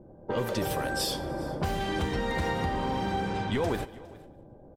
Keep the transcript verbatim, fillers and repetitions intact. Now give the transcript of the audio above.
of difference. You're with